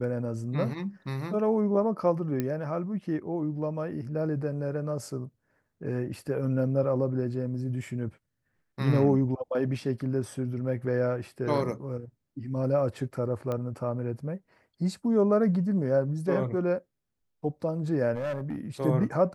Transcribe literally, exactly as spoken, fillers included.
ben en Hı azından. hı. Hı hı. Sonra o uygulama kaldırılıyor. Yani halbuki o uygulamayı ihlal edenlere nasıl e, işte önlemler alabileceğimizi düşünüp yine o Hı. uygulamayı bir şekilde sürdürmek veya işte Doğru. e, ihmale açık taraflarını tamir etmek. Hiç bu yollara gidilmiyor. Yani bizde hep Doğru. böyle toptancı yani. Yani bir işte bir Doğru. hat